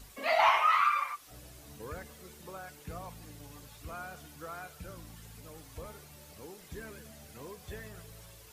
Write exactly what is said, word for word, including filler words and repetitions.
Breakfast, black coffee, one slice of dry toast. No butter, no jelly, no jam.